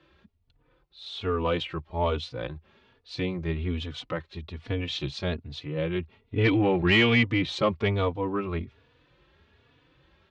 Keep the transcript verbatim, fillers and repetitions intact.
Sir Leicester paused then. Seeing that he was expected to finish his sentence, he added, "It will really be something of a relief."